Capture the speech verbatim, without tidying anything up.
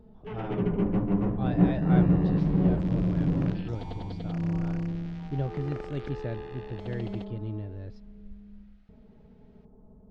Um, I, I, I'm just, yeah, really cool stuff. Uh, you know, because it's like you said at the very beginning of this,